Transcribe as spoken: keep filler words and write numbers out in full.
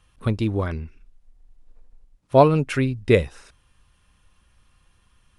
twenty-one. Voluntary death.